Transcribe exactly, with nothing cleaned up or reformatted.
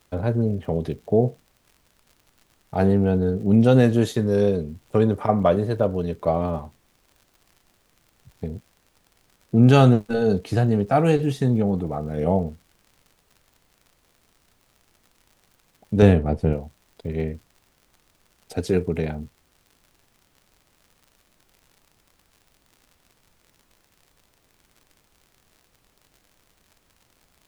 하는 경우도 있고, 아니면은 운전해 주시는, 저희는 밤 많이 새다 보니까, 네, 운전은 기사님이 따로 해주시는 경우도 많아요. 네, 맞아요. 되게 자질구레한.